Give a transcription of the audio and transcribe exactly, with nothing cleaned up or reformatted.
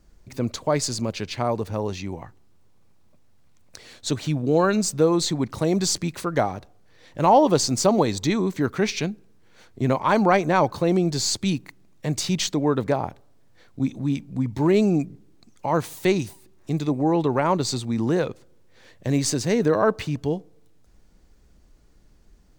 make them twice as much a child of hell as you are. So he warns those who would claim to speak for God, and all of us in some ways do if you're a Christian. You know, I'm right now claiming to speak and teach the word of God. We we we bring our faith into the world around us as we live. And he says, hey, there are people